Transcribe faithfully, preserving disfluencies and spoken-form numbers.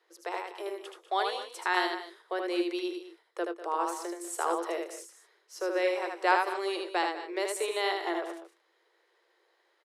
was back in twenty ten when they beat the Boston Celtics. So they have definitely been missing it, and if